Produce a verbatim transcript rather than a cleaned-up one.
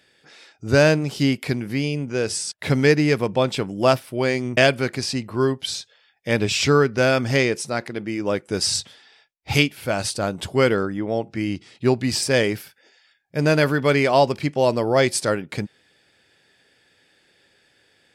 Then he convened this committee of a bunch of left-wing advocacy groups and assured them, hey, it's not going to be like this hate fest on Twitter. You won't be, you'll be safe. And then everybody, all the people on the right started con-